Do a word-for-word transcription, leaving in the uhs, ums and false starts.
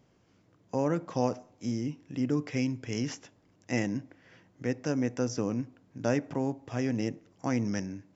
Oracort E Lidocaine Paste and Betamethasone Dipropionate Ointment